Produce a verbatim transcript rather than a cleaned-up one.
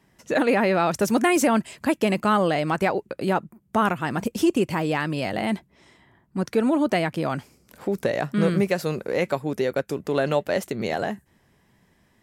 Se oli ihan hyvä ostos, mutta näin se on. Kaikkein ne kalleimmat ja, ja parhaimmat. Hitithän jää mieleen, mutta kyllä mulla hutejakin on. Huteja? No mm. mikä sun eka huti, joka t- tulee nopeasti mieleen?